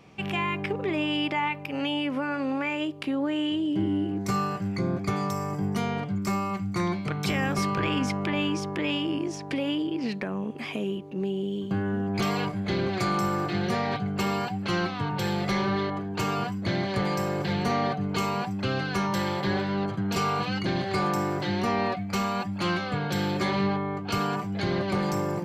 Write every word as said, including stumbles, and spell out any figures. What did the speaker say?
I can bleed, I can even make you weep. But just please, please, please, please don't hate me.